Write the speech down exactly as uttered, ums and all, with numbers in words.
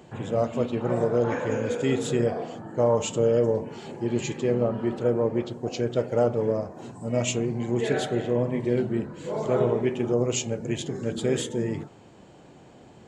Zahvat je vrlo velike investicije, kao što je evo idući tjedan bi trebao biti početak radova na našoj industrijskoj zoni gdje bi trebalo biti dovršene pristupne ceste i